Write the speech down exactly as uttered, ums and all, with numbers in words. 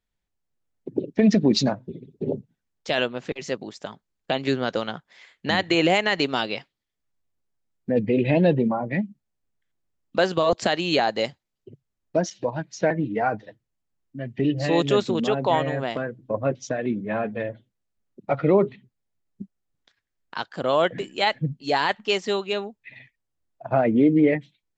फिर से पूछना। चलो मैं फिर से पूछता हूँ, कंफ्यूज मत होना। ना दिल है ना दिमाग है, न दिल है न दिमाग है, बस बहुत सारी याद है। बस बहुत सारी याद है। न दिल है न सोचो सोचो दिमाग कौन हूं है मैं। पर बहुत सारी याद है। अखरोट। अखरोट यार, याद कैसे हो गया वो? हाँ ये भी है।